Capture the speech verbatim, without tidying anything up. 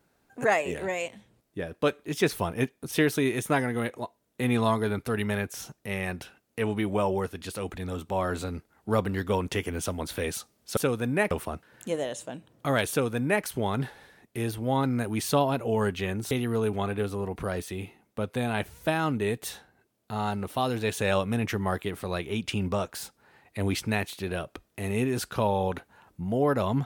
Right, yeah. right. Yeah, but it's just fun. It seriously, it's not going to go any longer than thirty minutes, and it will be well worth it just opening those bars and rubbing your golden ticket in someone's face. So, so the next... So fun. Yeah, that is fun. All right, so the next one is one that we saw at Origins. Katie really wanted it. It was a little pricey. But then I found it on the Father's Day sale at Miniature Market for like eighteen bucks, and we snatched it up. And it is called Mortem,